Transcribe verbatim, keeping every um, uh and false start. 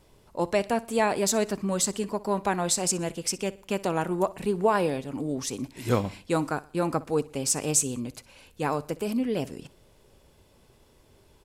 opetat ja, ja soitat muissakin kokoonpanoissa, esimerkiksi Ketola Rewired on uusin, jonka, jonka puitteissa esiinnyt, ja olette tehnyt levyjä.